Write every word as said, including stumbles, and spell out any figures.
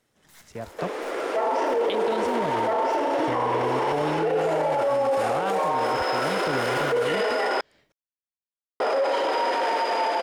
¿cierto? Entonces, bueno, yo voy a mi trabajo, yo me desconecto, yo me reconecto.